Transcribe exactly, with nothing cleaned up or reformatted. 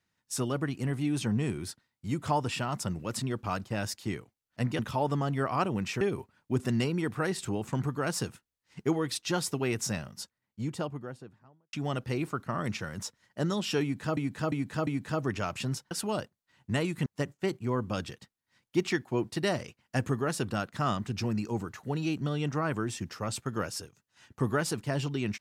Celebrity interviews or news, you call the shots on what's in your podcast queue. And get call them on your auto insurance too with the Name Your Price tool from Progressive. It works just the way it sounds. You tell Progressive how much you want to pay for car insurance, and they'll show you cover you cover you cover you coverage options. Guess what? Now you can that fit your budget. Get your quote today at Progressive dot com to join the over twenty-eight million drivers who trust Progressive. Progressive Casualty Insurance